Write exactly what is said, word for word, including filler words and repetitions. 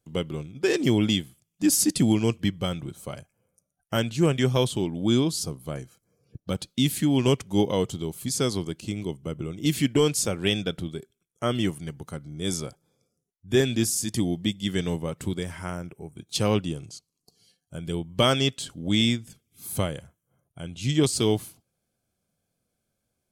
Babylon, then you will live. This city will not be burned with fire, and you and your household will survive. But if you will not go out to the officers of the king of Babylon, if you don't surrender to the army of Nebuchadnezzar, then this city will be given over to the hand of the Chaldeans, and they will burn it with fire. And you yourself